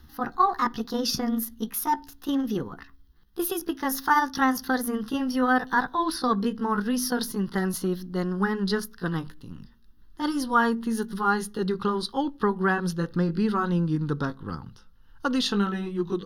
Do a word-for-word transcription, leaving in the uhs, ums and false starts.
for all applications except TeamViewer. This is because file transfers in TeamViewer are also a bit more resource intensive than when just connecting. That is why it is advised that you close all programs that may be running in the background. Additionally, you could